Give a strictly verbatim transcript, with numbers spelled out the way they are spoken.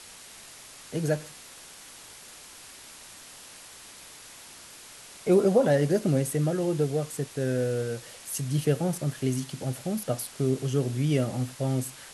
Exact. Et, et voilà, exactement. Et c'est malheureux de voir cette, euh, cette différence entre les équipes en France parce qu'aujourd'hui, en France,